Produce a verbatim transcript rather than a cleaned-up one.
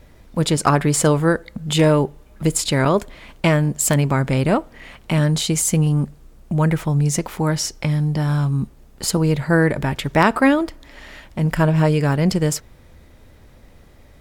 which is Audrey Silver, Joe Fitzgerald, and Sonny Barbado. And she's singing wonderful music for us. And um, so we had heard about your background and kind of how you got into this.